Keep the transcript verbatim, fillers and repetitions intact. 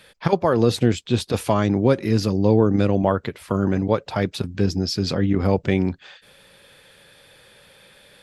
help our listeners just define what is a lower middle market firm and what types of businesses are you helping